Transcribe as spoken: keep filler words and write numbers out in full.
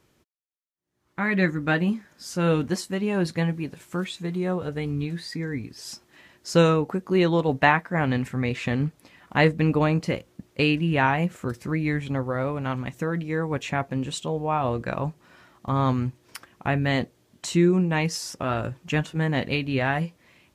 Alright everybody, so this video is going to be the first video of a new series. So quickly a little background information. I've been going to A D I for three years in a row, and on my third year, which happened just a while ago, um, I met two nice uh, gentlemen at A D I,